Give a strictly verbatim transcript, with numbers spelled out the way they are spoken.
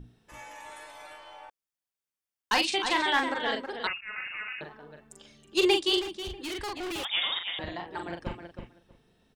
Aisha channel அன்பர்களுக்கு இன்னைக்கு இருக்கக்கூடிய நம்மளுக்கு